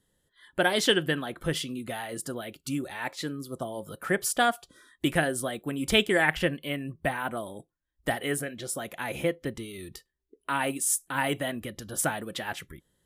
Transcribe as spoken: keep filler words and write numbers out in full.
But I should have been, like, pushing you guys to, like, do actions with all of the crypt stuff, because, like, when you take your action in battle, that isn't just, like, I hit the dude, I, I then get to decide which attribute.